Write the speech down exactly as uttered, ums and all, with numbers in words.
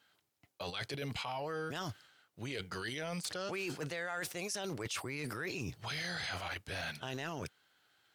elected in power. Yeah. We agree on stuff. We There are things on which we agree. Where have I been? I know.